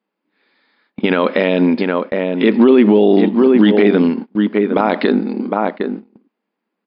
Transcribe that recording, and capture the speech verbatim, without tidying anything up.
You know, and you know, and it really will, it really repay will them, repay them back and back and.